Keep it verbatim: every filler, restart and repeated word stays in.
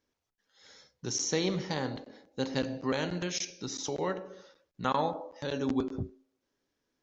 The same hand that had brandished the sword now held a whip.